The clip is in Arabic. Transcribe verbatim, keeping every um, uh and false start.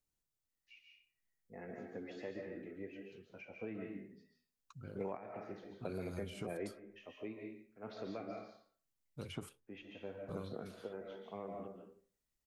يعني انت مش سعيد بن جبير، انت شقي، اللي هو عكس اسمه، خلى ما آه كانش شفت سعيد شقي في نفس اللحظه. آه شفت. مفيش تفاهم في نفس آه. الانسان. اه